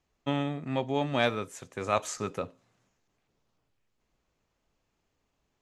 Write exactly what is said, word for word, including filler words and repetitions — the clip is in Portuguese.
Um- uma boa moeda, de certeza absoluta.